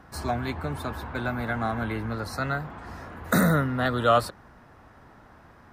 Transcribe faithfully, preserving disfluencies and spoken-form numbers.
अस्सलाम वालेकुम। सबसे पहला मेरा नाम अलीजमल हसन है। मैं गुजरात